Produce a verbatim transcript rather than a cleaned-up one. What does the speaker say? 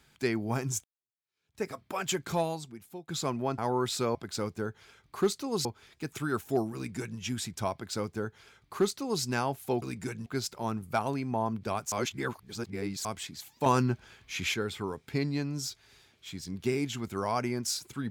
Day Wednesday. Take a bunch of calls. We'd focus on one hour or so topics out there. Crystal is get three or four really good and juicy topics out there. Crystal is now really good and focused on Valley Mom dot com. She's fun. She shares her opinions. She's engaged with her audience. Three